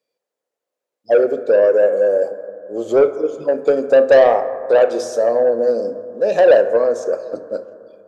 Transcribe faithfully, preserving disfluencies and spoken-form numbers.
Aí, Vitória, é, os outros não têm tanta tradição nem, nem relevância.